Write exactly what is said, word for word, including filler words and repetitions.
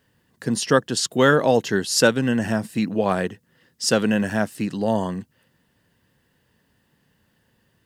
Construct a square altar seven and a half feet wide, seven and a half feet long,